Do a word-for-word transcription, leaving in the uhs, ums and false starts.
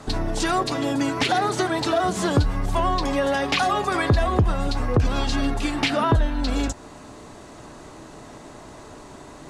You're pulling me closer and closer, phone ringing like over and over, 'cause you keep calling me.